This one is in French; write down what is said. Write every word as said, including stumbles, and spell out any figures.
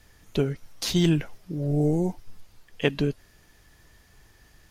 de Killwoe et de